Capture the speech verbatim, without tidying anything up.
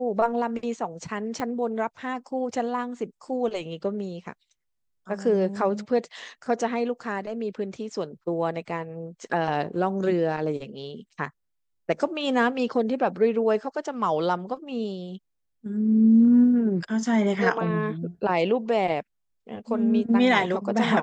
บางลำมีสองชั้นชั้นบนรับห้าคู่ชั้นล่างสิบคู่อะไรอย่างงี้ก็มีค่ะ อ๋ก็คือเขาอเพื่อเขาจะให้ลูกค้าได้มีพื้นที่ส่วนตัวในการเอ่อล่องเรืออะไรอย่างนี้ค่ะ แต่ก็มีนะมีคนที่แบบรวยๆเขาก็จะเหมาลำก็มีอืมเข้าใจเลยเรือค่ะโอ้มาหลายรูปแบบเอ่อคอืนมมีตังมีค์หน่อยหลายรูเขาปก็แบจะเหมา